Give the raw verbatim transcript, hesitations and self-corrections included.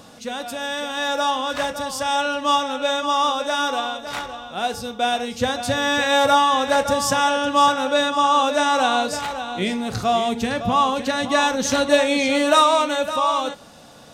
برکت ارادت سلمان به مادر است، برکت ارادت سلمان به مادر است. این خاک پاک اگر شده ایران فات